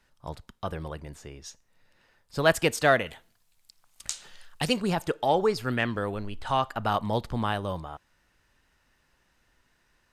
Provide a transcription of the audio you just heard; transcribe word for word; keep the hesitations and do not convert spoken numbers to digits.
other malignancies. So let's get started. I think we have to always remember when we talk about multiple myeloma